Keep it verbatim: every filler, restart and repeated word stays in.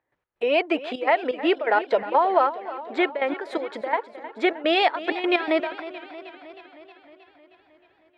एह् दिक्खियै मिगी बड़ा चंभा होआ जे बैंक सोचदा ऐ जे में अपने ञ्याणे दा